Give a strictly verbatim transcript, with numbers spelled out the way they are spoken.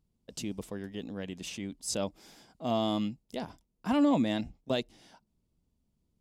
too before you're getting ready to shoot. So, um, yeah, I don't know, man. Like,